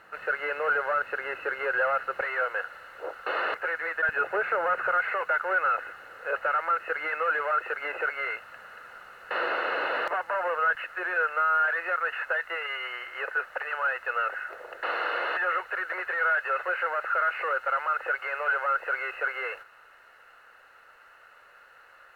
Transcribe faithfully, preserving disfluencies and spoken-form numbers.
Сергей ноль, Иван, Сергей, Сергей, для вас на приеме. три Дмитрий один, слышим вас хорошо, как вы нас? Это Роман, Сергей ноль, Иван, Сергей, Сергей. Попробуем на четыре, на резервной частоте, если принимаете нас. Жук три Дмитрий радио, слышим вас хорошо, это Роман, Сергей ноль, Иван, Сергей, Сергей.